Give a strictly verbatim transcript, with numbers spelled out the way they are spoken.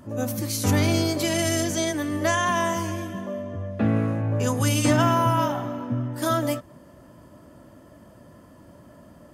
Perfect strangers in the night, here we are.